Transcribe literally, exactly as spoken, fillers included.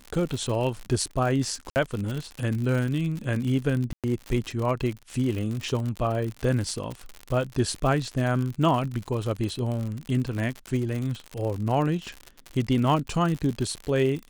Kutuzov, despite cleverness and learning and even the patriotic feeling shown by Denisov, but despised them not because of his own intellect, feelings, or knowledge. He did not try to display